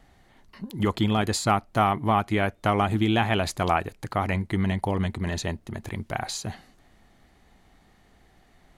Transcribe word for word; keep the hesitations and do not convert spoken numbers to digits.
Jokin laite saattaa vaatia, että ollaan hyvin lähellä sitä laitetta, kaksikymmentä kolmekymmentä senttimetrin päässä.